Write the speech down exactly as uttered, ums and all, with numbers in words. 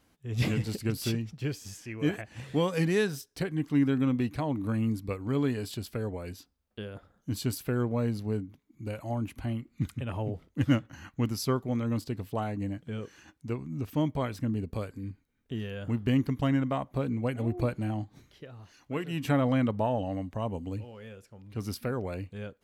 You know, just to go see? Just to see what it, happens. Well, it is, technically they're going to be called greens, but really it's just fairways. Yeah. It's just fairways with that orange paint. In a hole. you know, with a circle, and they're going to stick a flag in it. Yep. The the fun part is going to be the putting. Yeah. We've been complaining about putting. Wait till oh, we putt now. Yeah. Wait till you try to land a ball on them, probably. Oh, yeah. It's going to Because it's fairway. Yep.